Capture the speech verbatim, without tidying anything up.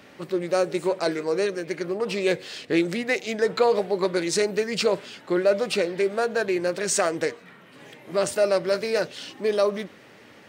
Porto didattico alle moderne tecnologie e infine il corpo come risente di ciò con la docente Maddalena Tressante. Basta la platea nell'auditorio.